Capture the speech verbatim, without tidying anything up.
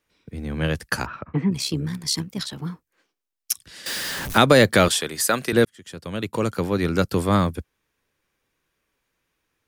והיא אומרת ככה. איזה נשימה, נשמתי עכשיו, וואו. אבא יקר שלי, שמתי לב, כשאתה אומר לי כל הכבוד ילדה טובה,